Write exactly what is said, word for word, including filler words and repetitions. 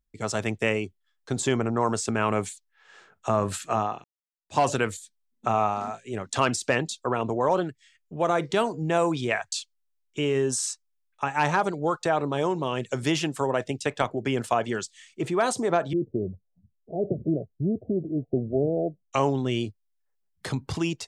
because I think they consume an enormous amount of of uh, positive, uh, you know, time spent around the world. And what I don't know yet is I, I haven't worked out in my own mind a vision for what I think TikTok will be in five years. If you ask me about YouTube, I think, you know, YouTube is the world's only complete